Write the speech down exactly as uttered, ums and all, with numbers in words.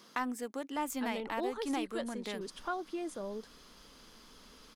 आं जोबोद लाजिनाय आरो गिनायबो मोनदों.